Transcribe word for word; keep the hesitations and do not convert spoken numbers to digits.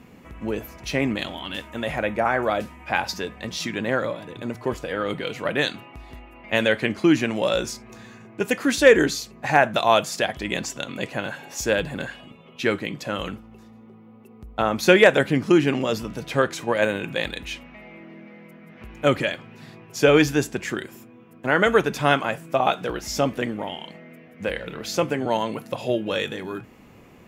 with chainmail on it, and they had a guy ride past it and shoot an arrow at it, and of course the arrow goes right in. And their conclusion was that the Crusaders had the odds stacked against them. They kind of said in a joking tone. Um, so yeah, their conclusion was that the Turks were at an advantage. Okay, so is this the truth? And I remember at the time I thought there was something wrong there. There was something wrong with the whole way they were